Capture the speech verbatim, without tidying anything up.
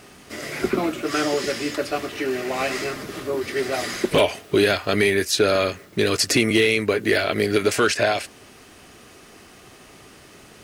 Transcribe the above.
How instrumental is that defense? How much do you rely on them to go retrieve that one? Oh, well, yeah. I mean, it's uh, you know, it's a team game, but yeah, I mean, the, the first half,